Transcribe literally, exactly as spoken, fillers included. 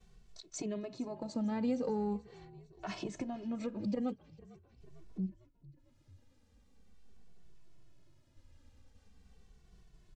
Si no me equivoco, son Aries o... Ay, es que no, no, recu- ya no...